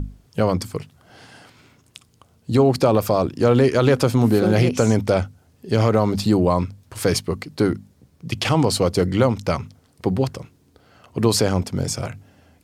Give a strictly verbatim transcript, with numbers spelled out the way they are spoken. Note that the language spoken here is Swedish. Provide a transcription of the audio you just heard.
Jag var inte full. Jag åkte i alla fall. Jag, le- jag letade för mobilen. Full jag hittade den inte. Jag hörde av mig till Johan på Facebook. Du, det kan vara så att jag glömt den på båten. Och då säger han till mig så här.